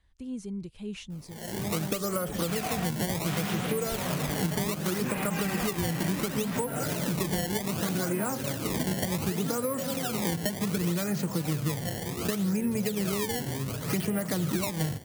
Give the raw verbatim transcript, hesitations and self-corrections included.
These indications of en todas las promesas, en todas las infraestructuras, en todos los proyectos que han prometido durante mucho tiempo y que todavía no están en realidad, están ejecutados, están sin terminar en su ejecución. Son mil millones de euros, que es una cantidad